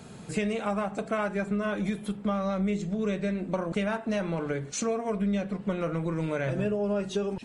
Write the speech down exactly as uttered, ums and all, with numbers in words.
Seni Azatlyk radiosyna yüz tutmaga mecbur eden bir sebäp näme boldy? Şular gör dünýä türkmenlerine gurulmagy. Men onu aýtjagym